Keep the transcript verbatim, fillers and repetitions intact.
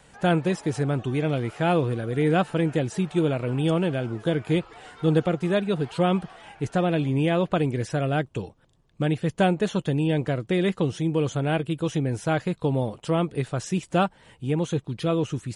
manifestantes que se mantuvieran alejados de la vereda frente al sitio de la reunión en Albuquerque, donde partidarios de Trump estaban alineados para ingresar al acto. Manifestantes sostenían carteles con símbolos anárquicos y mensajes como «Trump es fascista» y «Hemos escuchado suficiente».